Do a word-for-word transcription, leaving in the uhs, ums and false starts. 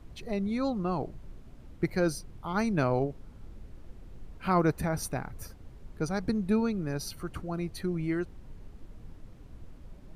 and you'll know, because I know how to test that, because I've been doing this for twenty-two years.